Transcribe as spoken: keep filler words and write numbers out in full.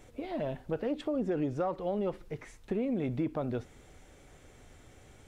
Yeah, but H four is a result only of extremely deep understanding.